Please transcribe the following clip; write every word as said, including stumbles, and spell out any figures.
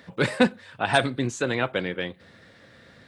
but I haven't been setting up anything.